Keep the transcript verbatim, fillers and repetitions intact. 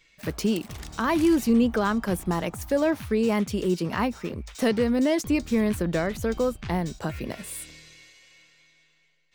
fatigue. I use Unique Glam Cosmetics Filler-Free Anti-Aging Eye Cream to diminish the appearance of dark circles and puffiness.